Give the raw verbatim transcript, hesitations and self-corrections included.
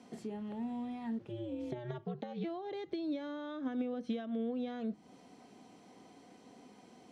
Siamu yanki sana pota yore tinya hami wa siamu yanki